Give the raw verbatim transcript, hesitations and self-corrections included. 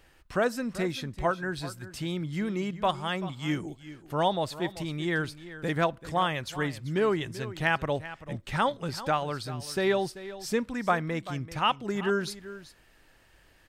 Presentation Partners is the team you need behind you. For almost fifteen years, they've helped clients raise millions in capital and countless dollars in sales simply by making top leaders